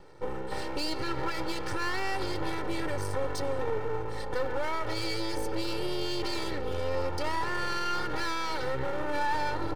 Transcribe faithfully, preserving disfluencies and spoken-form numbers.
Even when you're crying, you're beautiful too. The world is beating you down and around.